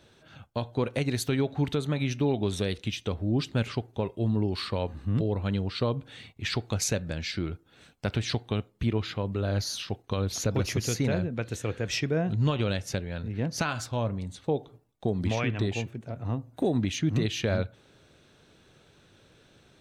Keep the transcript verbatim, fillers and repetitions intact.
akkor egyrészt a joghurt az meg is dolgozza egy kicsit a húst, mert sokkal omlósabb, uh-huh. porhanyósabb, és sokkal szebben sül. Tehát, hogy sokkal pirosabb lesz, sokkal szebb lesz a színe. Hogy beteszel a tepsibe? Nagyon egyszerűen. Igen? száz harminc fok, kombi Majdnem sütés. Kombi sütéssel. Uh-huh.